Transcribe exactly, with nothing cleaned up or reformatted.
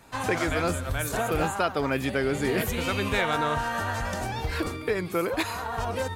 Sai che sono, sono stata una gita così. Cosa vendevano? Pentole.